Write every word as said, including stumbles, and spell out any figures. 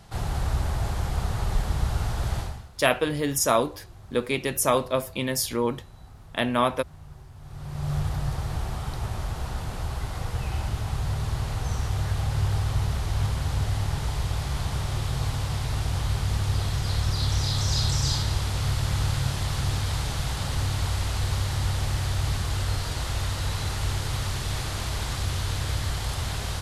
Chapel Hill South, located south of Innes Road and north of